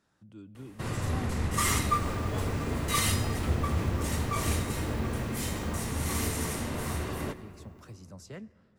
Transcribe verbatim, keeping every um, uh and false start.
de, de, de... Élection présidentielle,